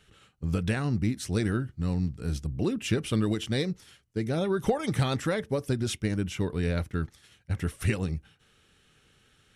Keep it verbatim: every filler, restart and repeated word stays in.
The Downbeats, later known as the Blue Chips, under which name they got a recording contract, but they disbanded shortly after, after failing